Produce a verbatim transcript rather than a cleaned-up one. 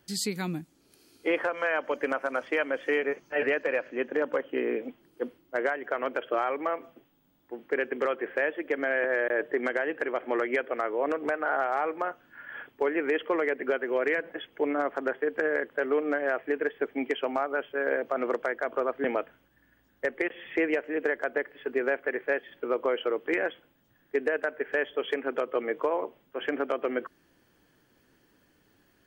είχαμε. Είχαμε από την Αθανασία Μεσήρη μια ιδιαίτερη αθλήτρια που έχει μεγάλη ικανότητα στο άλμα, που πήρε την πρώτη θέση και με τη μεγαλύτερη βαθμολογία των αγώνων, με ένα άλμα πολύ δύσκολο για την κατηγορία της, που να φανταστείτε εκτελούν αθλήτρες της εθνικής ομάδας σε πανευρωπαϊκά πρωταθλήματα. Επίσης η ίδια αθλήτρια κατέκτησε τη δεύτερη θέση στη δοκό ισορροπίας, την τέταρτη θέση στο σύνθετο ατομικό, το σύνθετο ατομικό